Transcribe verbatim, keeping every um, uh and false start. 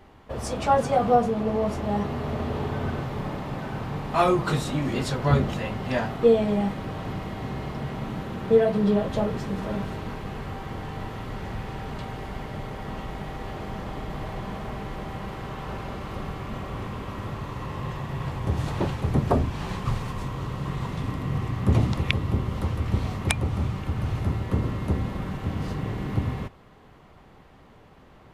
So try to get a person in the water there. Oh, because you it's a rope thing, yeah. Yeah, yeah, yeah. You know, I can do like jumps and stuff.